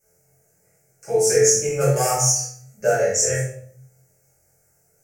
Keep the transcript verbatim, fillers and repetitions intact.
Paul says, in the last days.